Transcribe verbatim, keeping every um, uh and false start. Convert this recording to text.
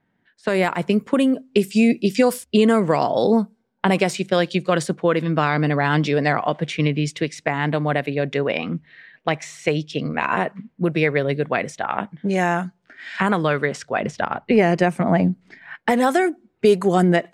So yeah, I think putting, if you, if you're in a role and I guess you feel like you've got a supportive environment around you and there are opportunities to expand on whatever you're doing, like seeking that would be a really good way to start. Yeah. And a low risk way to start. Yeah, definitely. Another big one that